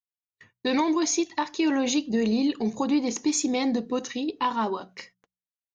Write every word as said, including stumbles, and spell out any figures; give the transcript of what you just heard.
De nombreux sites archéologiques de l'île ont produit des spécimens de poterie arawak.